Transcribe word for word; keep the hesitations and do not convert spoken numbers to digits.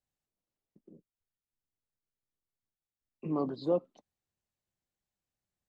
ما بالظبط.